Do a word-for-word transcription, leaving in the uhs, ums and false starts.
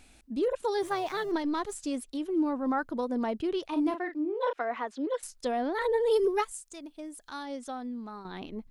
Beautiful as I am, my modesty is even more remarkable than my beauty, and never, never has Mister Lanolin rested his eyes on mine.